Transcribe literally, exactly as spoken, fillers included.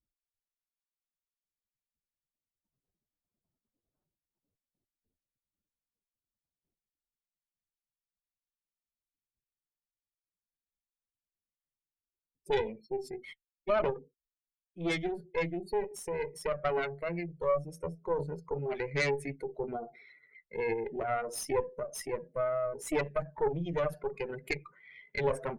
Sí, sí, sí. Claro, y ellos, ellos se, se, se apalancan en todas estas cosas, como el ejército, como eh, las cierta, cierta, ciertas comidas, porque no es que en las